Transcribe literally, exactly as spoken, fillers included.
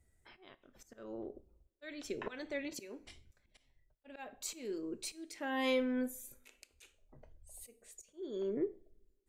half. So thirty-two. one and thirty-two. What about two? two times sixteen